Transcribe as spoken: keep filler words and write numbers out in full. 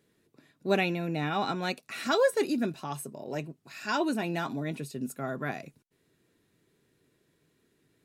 what I know now, I'm like, how is that even possible? Like, how was I not more interested in Skara Brae?